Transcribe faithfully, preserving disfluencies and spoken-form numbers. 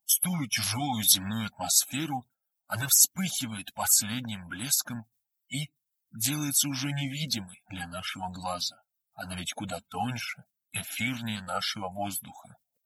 В ту чужую земную атмосферу она вспыхивает последним блеском и делается уже невидимой для нашего глаза. Она ведь куда тоньше, эфирнее нашего воздуха.